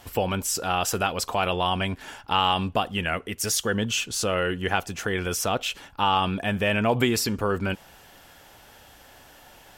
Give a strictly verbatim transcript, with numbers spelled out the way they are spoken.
performance, uh, so that was quite alarming. Um, but, you know, it's a scrimmage, so you have to treat it as such. Um, and then an obvious improvement